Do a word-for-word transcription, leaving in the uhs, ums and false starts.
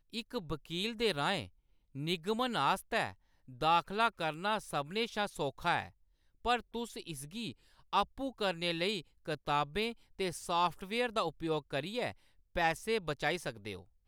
इक वकील दे राहें निगमन आस्तै दाखला करना सभनें शा सौखा ऐ, पर तुस इसगी आपूं करने लेई कताबें ते सॉफ्टवेयर दा उपयोग करियै पैसे बचाई सकदे ओ।